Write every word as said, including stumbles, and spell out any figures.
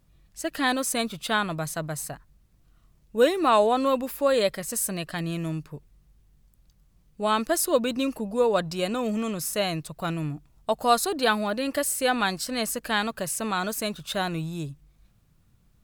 Sekan no san twitwaa no basabasa. Wei ma ɔwɔ no abufuw yɛ kɛse sene kane no mpo. Wɔampɛ sɛ obedi nkuguo wɔ de na ohunu no sɛ ntokwa no mu. Ɔkɔɔ so de ahoɔden kɛse ma nkyene sekan no kɛse ma no san twitwaa no yie.